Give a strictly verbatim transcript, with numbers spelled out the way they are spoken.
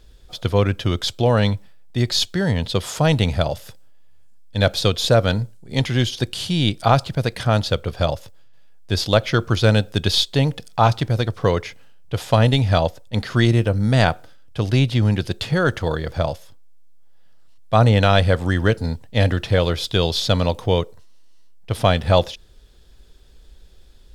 It's devoted to exploring the experience of finding health. In episode seven, we introduced the key osteopathic concept of health. This lecture presented the distinct osteopathic approach to finding health and created a map to lead you into the territory of health. Bonnie and I have rewritten Andrew Taylor Still's seminal quote, "To find health,